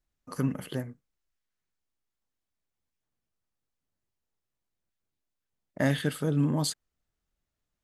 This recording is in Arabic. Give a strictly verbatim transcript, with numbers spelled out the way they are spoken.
اكتر من افلام. اخر فيلم مصري.